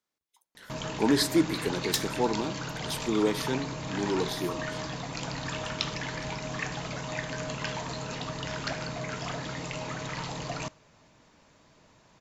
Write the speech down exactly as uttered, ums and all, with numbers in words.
Com és típic en aquesta forma, es produeixen modulacions.